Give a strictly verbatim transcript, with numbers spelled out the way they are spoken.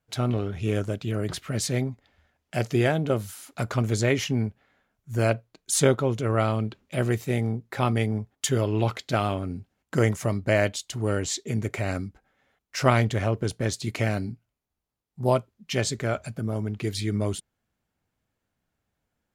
tunnel here that you're expressing at the end of a conversation that circled around everything coming to a lockdown, going from bad to worse in the camp, trying to help as best you can. What, Jessica, at the moment gives you most?